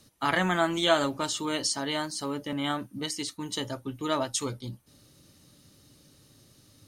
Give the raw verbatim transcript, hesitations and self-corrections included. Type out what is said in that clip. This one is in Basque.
Harreman handia daukazue sarean zaudetenean beste hizkuntza eta kultura batzuekin.